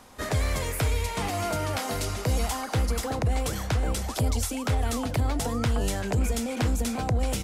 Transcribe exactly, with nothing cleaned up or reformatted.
Can't you see that I need company? I'm losing it, losing my way.